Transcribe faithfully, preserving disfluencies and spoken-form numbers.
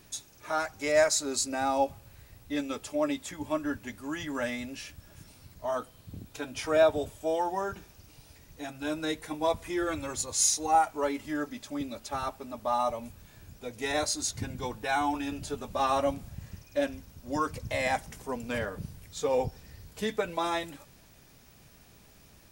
hot gases now in the twenty-two hundred degree range are can travel forward, and then they come up here, and there's a slot right here between the top and the bottom. The gases can go down into the bottom and work aft from there. So keep in mind,